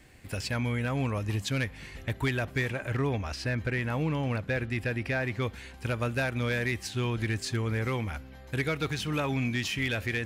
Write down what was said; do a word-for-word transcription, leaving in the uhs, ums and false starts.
Siamo in A uno, la direzione è quella per Roma, sempre in A uno una perdita di carico tra Valdarno e Arezzo direzione Roma. Ricordo che sulla undici la Firenze